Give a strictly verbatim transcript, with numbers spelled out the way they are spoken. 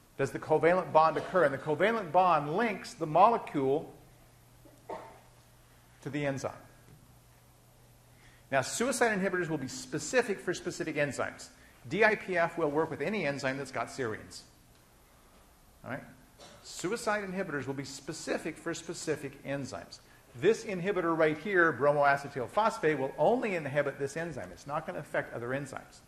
does the covalent bond occur. And the covalent bond links the molecule to the enzyme. Now, suicide inhibitors will be specific for specific enzymes. D I P F will work with any enzyme that's got serines. All right? Suicide inhibitors will be specific for specific enzymes. This inhibitor right here, bromoacetyl phosphate, will only inhibit this enzyme. It's not going to affect other enzymes.